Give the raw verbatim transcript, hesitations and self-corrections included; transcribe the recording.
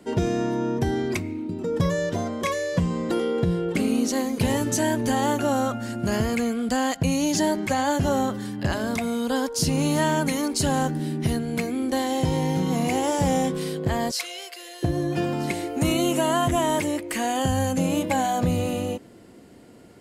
이젠 괜찮다고 나는 다 잊었다고 아무렇지 않은 척 했는데 아직은 네가 가득한 이 밤이